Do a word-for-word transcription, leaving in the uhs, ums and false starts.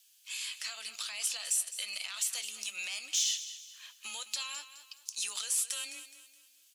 Caroline Preisler ist in erster Linie Mensch, Mutter, Juristin